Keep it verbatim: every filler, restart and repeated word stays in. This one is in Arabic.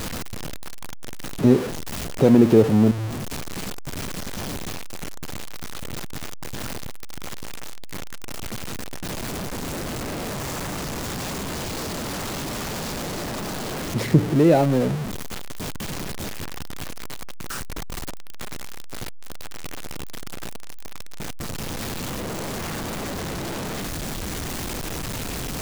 إيه تعملي كده طمني. ليه يا عم؟